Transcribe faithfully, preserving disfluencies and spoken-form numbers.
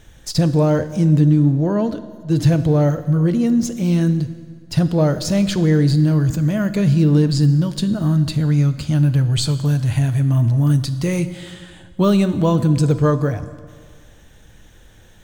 Templar in the New World, the Templar Meridians, and Templar Sanctuaries in North America. He lives in Milton, Ontario, Canada. We're so glad to have him on the line today. William, welcome to the program.